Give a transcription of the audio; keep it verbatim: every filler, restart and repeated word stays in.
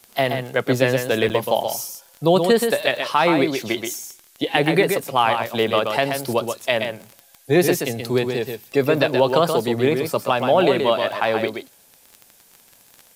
and represents the labour force. Notice that at high wage rates, the aggregate supply of labour tends towards N. This is intuitive, given that workers will be willing to supply more labour at higher wage.